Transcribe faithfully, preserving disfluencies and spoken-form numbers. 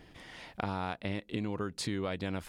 uh, in order to identify